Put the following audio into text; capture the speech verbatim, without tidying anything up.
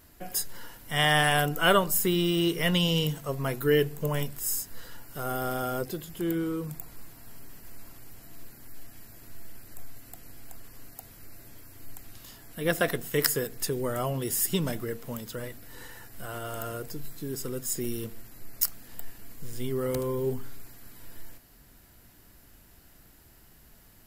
And I don't see any of my grid points. Uh, doo -doo -doo. I guess I could fix it to where I only see my grid points, right? Uh, doo -doo -doo. So let's see. Zero.